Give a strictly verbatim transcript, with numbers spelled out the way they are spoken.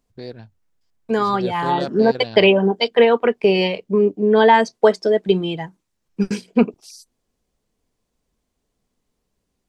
Espera, si se No, te fue ya, la no te pera. creo, no te creo porque mm, no la has puesto de primera.